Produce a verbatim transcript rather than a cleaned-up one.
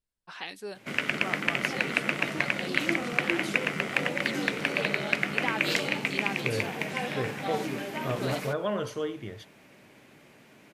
孩子多少多少岁的时候才可以就是给他学一笔那个一大笔一大笔钱。对，嗯，我我还忘了说一点。